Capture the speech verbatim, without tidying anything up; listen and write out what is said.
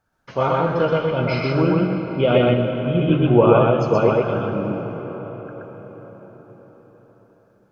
Sprachunterricht an Schulen, die einen bilingualen Zweig anbieten.